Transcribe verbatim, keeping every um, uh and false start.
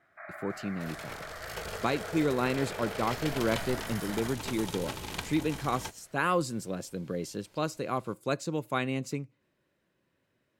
fourteen ninety-five. Bite Clear liners are doctor-directed and delivered to your door. Treatment costs thousands less than braces, plus they offer flexible financing